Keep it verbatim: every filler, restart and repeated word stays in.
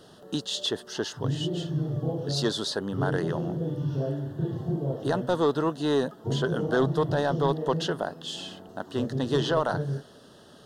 Idźcie w przyszłość z Jezusem i Maryją. Jan Paweł drugi był tutaj, aby odpoczywać na pięknych jeziorach.